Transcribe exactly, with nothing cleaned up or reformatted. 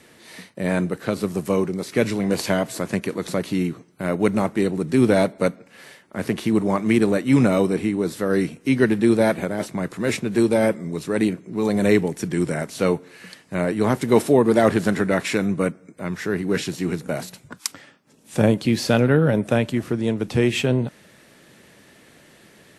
And because of the vote and the scheduling mishaps, I think it looks like he uh, would not be able to do that, but I think he would want me to let you know that he was very eager to do that, had asked my permission to do that, and was ready, willing, and able to do that. So uh, you'll have to go forward without his introduction, but I'm sure he wishes you his best. Thank you, Senator, and thank you for the invitation.